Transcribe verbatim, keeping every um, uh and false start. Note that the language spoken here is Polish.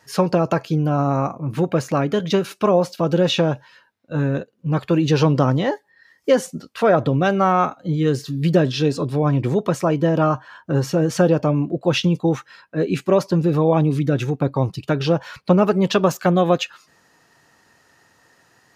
są te ataki na W P Slider, gdzie wprost w adresie, na który idzie żądanie, jest twoja domena, jest widać, że jest odwołanie do W P Slidera, seria tam ukośników i w prostym wywołaniu widać W P config. Także to nawet nie trzeba skanować